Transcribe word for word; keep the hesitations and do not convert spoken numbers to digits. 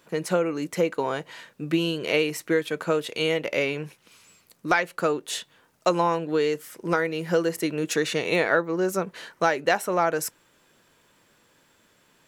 can totally take on being a spiritual coach and a life coach, along with learning holistic nutrition and herbalism. Like, that's a lot of